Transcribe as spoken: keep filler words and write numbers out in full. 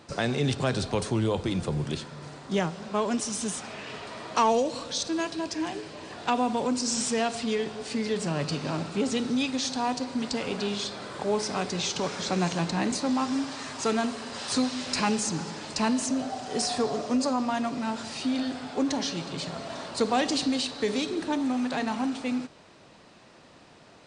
Ein ähnlich breites Portfolio auch bei Ihnen vermutlich? Ja, bei uns ist es auch Standardlatein, aber bei uns ist es sehr viel vielseitiger. Wir sind nie gestartet mit der Idee, großartig Standardlatein zu machen, sondern zu tanzen. Tanzen ist für unserer Meinung nach viel unterschiedlicher. Sobald ich mich bewegen kann, nur mit einer Handbewegung,